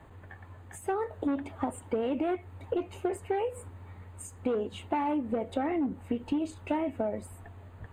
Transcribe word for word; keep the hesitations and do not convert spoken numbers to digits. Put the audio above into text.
Sun It has stated its first race, staged by veteran British drivers.